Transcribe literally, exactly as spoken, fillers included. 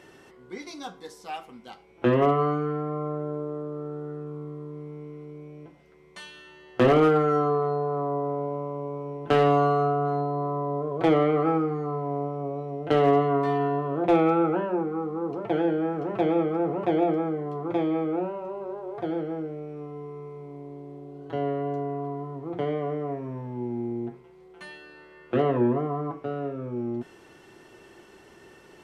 Building up this uh, from the